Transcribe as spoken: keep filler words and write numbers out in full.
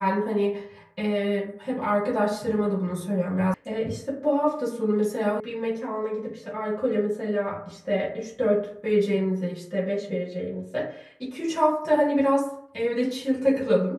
Ben hani eee, hep arkadaşlarıma da bunu söylüyorum biraz. Eee, işte bu hafta sonu mesela bir mekana gidip işte alkole mesela işte üç dört vereceğimize işte beş vereceğimize iki üç hafta hani biraz evde chill takılalım.